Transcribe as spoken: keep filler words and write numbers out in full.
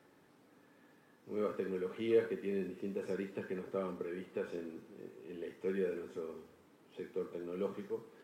nuevas tecnologías que tienen distintas aristas que no estaban previstas en, en la historia de nuestro sector tecnológico.